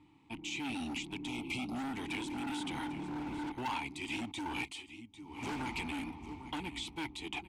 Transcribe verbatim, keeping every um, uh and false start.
What changed the day Pete murdered his minister? Why did he do it? The reckoning. Unexpected,